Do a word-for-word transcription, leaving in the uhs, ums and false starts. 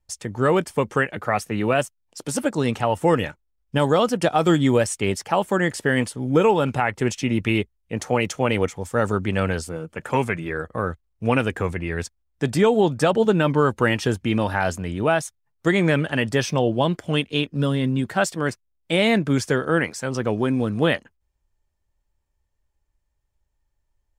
to grow its footprint across the U S, specifically in California. Now, relative to other U S states, California experienced little impact to its G D P in twenty twenty, which will forever be known as the, the COVID year, or one of the COVID years. The deal will double the number of branches B M O has in the U S, bringing them an additional one point eight million new customers and boost their earnings. Sounds like a win-win-win.